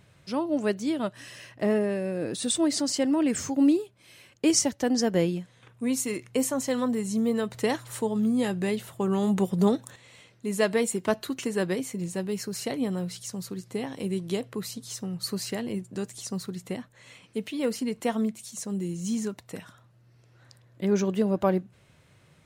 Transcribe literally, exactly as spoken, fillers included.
Genre, on va dire, euh, ce sont essentiellement les fourmis et certaines abeilles. Oui, c'est essentiellement des hyménoptères, fourmis, abeilles, frelons, bourdons. Les abeilles, c'est pas toutes les abeilles, c'est des abeilles sociales, il y en a aussi qui sont solitaires, et des guêpes aussi qui sont sociales, et d'autres qui sont solitaires. Et puis, il y a aussi des termites qui sont des isoptères. Et aujourd'hui, on va parler